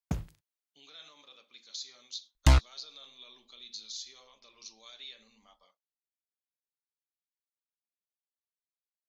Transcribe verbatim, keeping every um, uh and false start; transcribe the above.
Un gran nombre d'aplicacions es basen en la localització de l'usuari en un mapa.